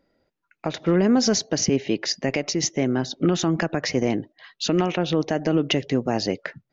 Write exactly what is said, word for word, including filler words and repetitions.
Els problemes específics d'aquests sistemes no són cap accident, són el resultat de l'objectiu bàsic.